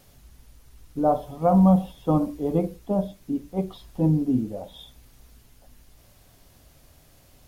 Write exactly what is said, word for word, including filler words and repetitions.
Las ramas son erectas y extendidas.